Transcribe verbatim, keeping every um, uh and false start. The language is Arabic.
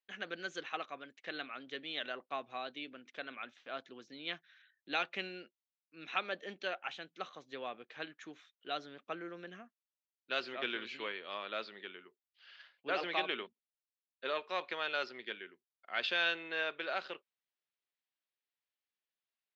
إحنا بننزّل حلقة بنتكلم عن جميع الألقاب هذه، بنتكلم عن الفئات الوزنية، لكن محمد أنت عشان تلخّص جوابك، هل تشوف لازم يقللوا منها؟ لازم الفئات يقللوا الوزنية شوي، آه لازم يقللوا، لازم والألقاب؟ يقللوا، الألقاب كمان لازم يقللوا، عشان بالآخر